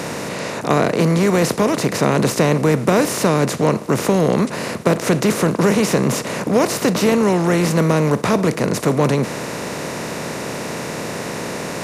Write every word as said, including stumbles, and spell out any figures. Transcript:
Uh, in U S politics, I understand, where both sides want reform, but for different reasons. What's the general reason among Republicans for wanting